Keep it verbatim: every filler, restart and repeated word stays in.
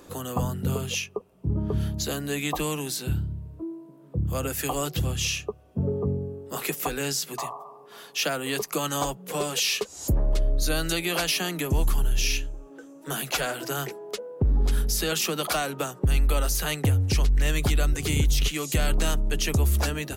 کنه بانداش. زندگی دو روزه و رفیقات باش. ما که فلز بودیم شرایط گانه آب پاش. زندگی قشنگه بکنش من کردم. سر شده قلبم انگار از سنگم، چون نمیگیرم دیگه هیچ کیو گردم. به چه گفت نمیدم